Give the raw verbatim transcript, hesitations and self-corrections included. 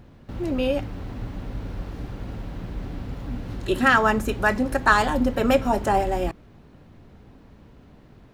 ไม่มีอีกห้าวันสิบวันฉันก็ตายแล้วจะไปไม่พอใจอะไรอ่ะ